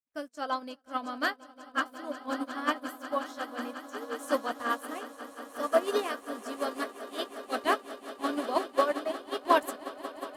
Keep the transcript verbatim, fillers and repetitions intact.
Cycle चलाउने क्रममा आफ्नो अनुहार स्पर्श गर्ने चिसो बतासलाई सबैले आफ्नो जीवनमा एक पटक अनुभव गर्नै पर्छ।